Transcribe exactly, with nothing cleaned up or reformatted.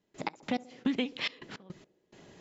press ruling